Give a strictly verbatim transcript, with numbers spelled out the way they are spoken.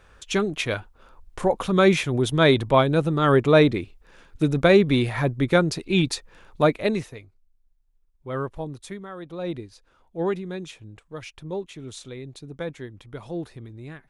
juncture, proclamation was made by another married lady that the baby had begun to eat like anything, whereupon the two married ladies already mentioned rushed tumultuously into the bedroom to behold him in the act.